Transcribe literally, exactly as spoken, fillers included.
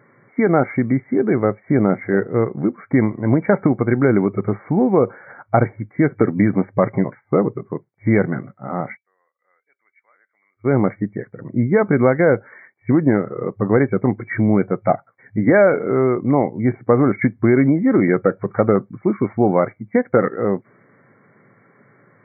все наши беседы, во все наши э, выпуски мы часто употребляли вот это слово архитектор бизнес-партнерства, да, вот этот вот термин, а, что этого человека мы называем архитектором. И я предлагаю сегодня поговорить о том, почему это так. Я, э, ну, если позволишь, чуть поиронизирую, я так вот, когда слышу слово архитектор, э,